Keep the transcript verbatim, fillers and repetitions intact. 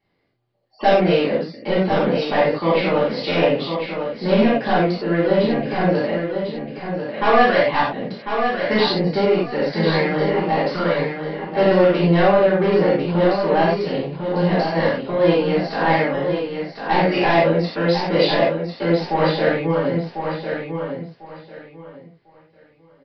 Some natives, influenced by the cultural exchange, may have come to the religion because of it. However it happened, Christians did exist in Ireland at that time, for there would be no other reason Pope Celestine would have sent Palladius to Ireland, as the island's first bishop in four thirty-one.